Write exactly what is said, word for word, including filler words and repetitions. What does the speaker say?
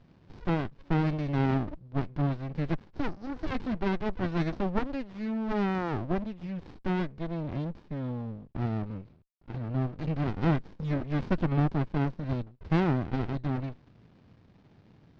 So, so you know what goes into it. So let's actually back up for a second. So when did you uh, when did you start getting into um I don't know into arts? You're you're such a multifaceted talent. I, I don't